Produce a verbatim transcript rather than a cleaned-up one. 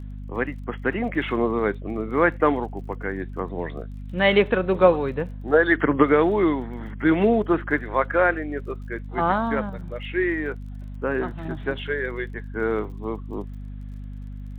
варить по старинке, что называется, набивать там руку, пока есть возможность. На электродуговой, да? На электродуговую, в дыму, так сказать, в окалине, так сказать, в этих пятнах на шее, да, ага. вся шея в этих, в, в,